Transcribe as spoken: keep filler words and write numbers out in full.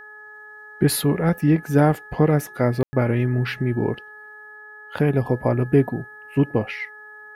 به سرعت یک ظرف پر از غذا برای موش می برد. خیلی خوب، حالا بگو، زود باش.